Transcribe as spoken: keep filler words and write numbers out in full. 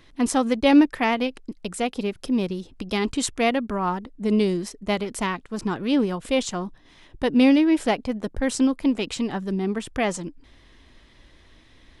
And so the Democratic Executive Committee began to spread abroad the news that its act was not really official, but merely reflected the personal conviction of the members present.